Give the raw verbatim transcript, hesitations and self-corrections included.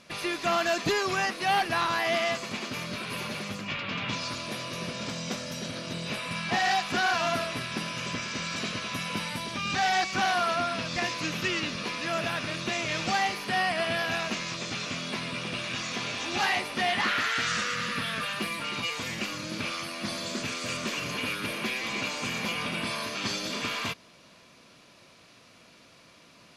What you gonna do with your life? Listen, listen, can't you see your life is being wasted? Wasted, ah!